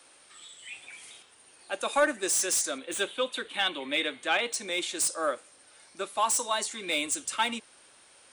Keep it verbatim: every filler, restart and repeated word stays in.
At the heart of this system is a filter candle made of diatomaceous earth, the fossilized remains of tiny